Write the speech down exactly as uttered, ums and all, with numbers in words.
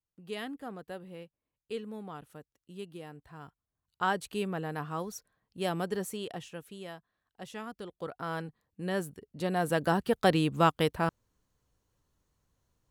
گیان کا مطب ہے علم و معرفت یہ گیان تھا آج کے مولانا ہاؤس یا مدرسہ اشرفیہ اشاعت القرآن نزد جنازہ گاہ کے قریب واقع تھا۔